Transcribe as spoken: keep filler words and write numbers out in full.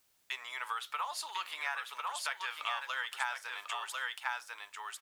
in universe, but also looking universe, at it from the perspective of Larry Kasdan and George Larry Kasdan and George